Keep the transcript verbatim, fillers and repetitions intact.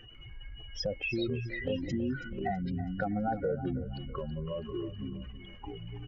Sachin, Betty, and Kamala Devi.